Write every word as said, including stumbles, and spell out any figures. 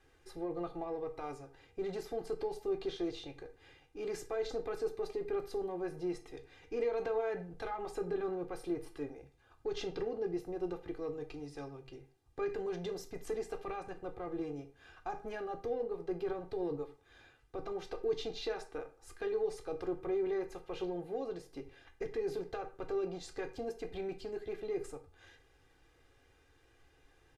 в органах малого таза, или дисфункция толстого кишечника, или спаечный процесс послеоперационного воздействия, или родовая травма с отдаленными последствиями. Очень трудно без методов прикладной кинезиологии. Поэтому мы ждем специалистов разных направлений, от неонатологов до геронтологов, потому что очень часто сколиоз, который проявляется в пожилом возрасте, это результат патологической активности примитивных рефлексов.